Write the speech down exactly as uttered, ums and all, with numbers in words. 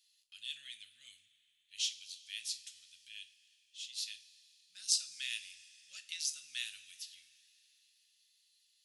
On entering the room, as she was advancing toward the bed, she said, "Massa Manning, what is the matter with you?"